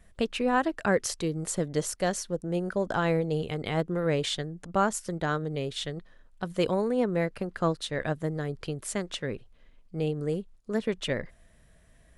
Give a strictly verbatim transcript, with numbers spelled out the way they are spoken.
Patriotic art students have discussed with mingled irony and admiration the Boston domination of the only American culture of the nineteenth century, namely literature.